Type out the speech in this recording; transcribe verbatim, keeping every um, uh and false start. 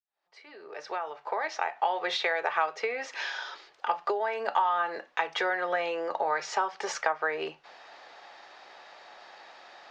Too, as well, of course, I always share the how-tos of going on a journaling or self-discovery